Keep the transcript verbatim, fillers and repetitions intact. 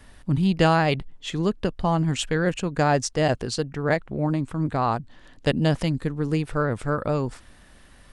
When he died, she looked upon her spiritual guide's death as a direct warning from God that nothing could relieve her of her oath.